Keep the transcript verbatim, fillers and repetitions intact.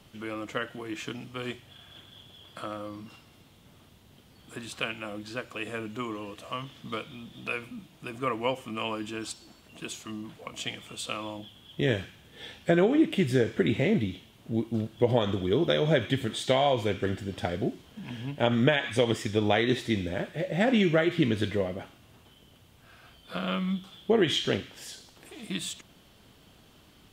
be on the track where you shouldn't be. Um, they just don't know exactly how to do it all the time, but they've they've got a wealth of knowledge just just from watching it for so long. Yeah, and all your kids are pretty handy w w behind the wheel. They all have different styles they bring to the table. Mm-hmm. um, Matt's obviously the latest in that. H how do you rate him as a driver? Um, what are his strengths? His